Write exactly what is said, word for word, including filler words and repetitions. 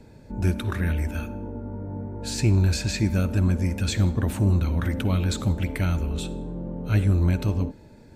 de tu realidad, sin necesidad de meditación profunda o rituales complicados. Hay un método